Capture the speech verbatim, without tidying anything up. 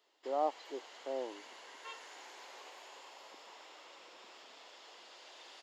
Get off this train.